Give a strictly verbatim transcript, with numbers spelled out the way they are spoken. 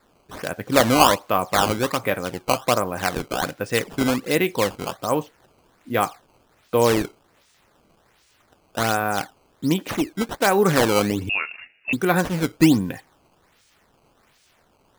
sitä, että kyllä mua ottaa päähän joka kerta, kun Tapparalle hävytään, että se kyllä on erikoislataus, ja toi, ää, miksi, miksi tämä urheilu on niin hieno, niin kyllähän se on se tunne.